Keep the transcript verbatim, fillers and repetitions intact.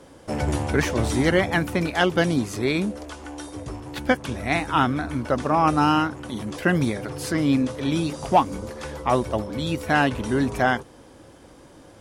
British وزير أنثوني ألبانيزي تبقله عم مدبرانا ين بريمير تصين لي كوانغ على طوليثا جلولتا